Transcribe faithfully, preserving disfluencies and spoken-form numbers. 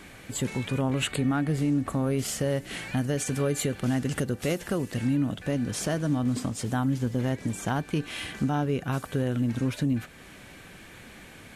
Kulturološki magazin koji se na dvesta dvojici od ponedeljka do petka u terminu od pet do sedam, odnosno od sedamnaest do devetnaest sati bavi aktuelnim društvenim